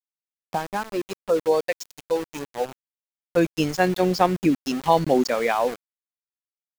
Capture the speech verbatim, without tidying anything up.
大家未必去過的士高跳舞，去健身中心跳健康舞就有。